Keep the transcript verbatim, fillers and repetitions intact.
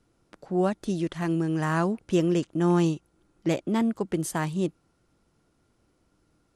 ครัวที่อยู่ทางเมืองลาวเพียงเล็กน้อยและนั่นก็เป็นสาเหตุ